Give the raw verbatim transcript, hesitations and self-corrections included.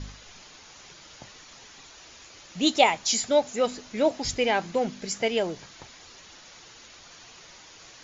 Витя, Чеснок вез Леху Штыря в дом престарелых.